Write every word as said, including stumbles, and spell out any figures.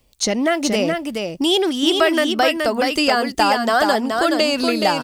ಚೆನ್ನಾಗಿದೆ. ನೀನು ಈ ಬಣ್ಣದ ಬೈಕ್ ತಗೊಳ್ತೀಯ ಅಂತ ನಾನ್ ಅನ್ಕೊಂಡೇ ಇರ್ಲಿಲ್ಲ.